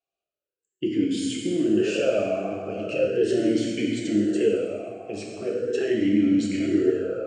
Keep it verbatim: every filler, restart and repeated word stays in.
He can swim in the shower, but he kept his hands fixed until his grip tightening on his camera.